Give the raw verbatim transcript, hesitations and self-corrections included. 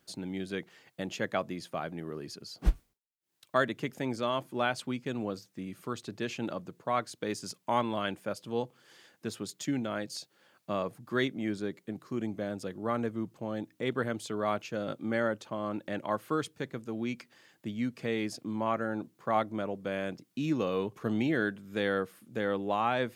listen to music, and check out these five new releases. All right, to kick things off, last weekend was the first edition of the Prog Spaces Online Festival. This was two nights of great music, including bands like Rendezvous Point, Abraham Sriracha, Marathon, and our first pick of the week, the U K's modern prog metal band E L O, premiered their their live